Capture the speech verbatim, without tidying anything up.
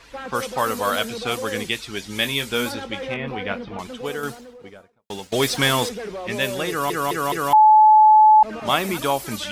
first part of our episode. We're going to get to as many of those as we can. We got some on Twitter. We got a couple of voicemails. And then later on, later on, later on Miami Dolphins